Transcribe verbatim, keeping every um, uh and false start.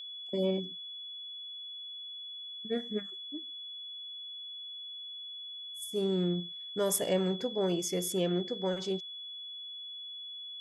É. Uhum. Sim. Nossa, é muito bom isso. E assim, é muito bom a gente